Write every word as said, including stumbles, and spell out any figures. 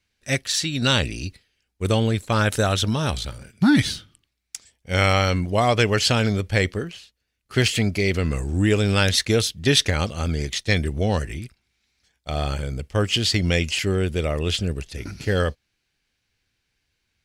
X C ninety with only five thousand miles on it. Nice. Um, while they were signing the papers, Christian gave him a really nice discount on the extended warranty. Uh, in the purchase, he made sure that our listener was taken care of.